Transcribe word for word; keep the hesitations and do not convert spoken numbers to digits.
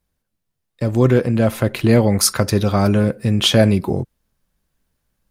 Er wurde in der Verklärungskathedrale in Tschernigow.